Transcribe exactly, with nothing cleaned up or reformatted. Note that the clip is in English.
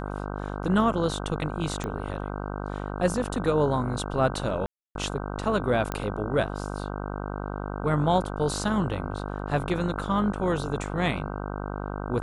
the Nautilus took an easterly heading, as if to go along this plateau on which the telegraph cable rests. Where multiple soundings have given the contours of the terrain, with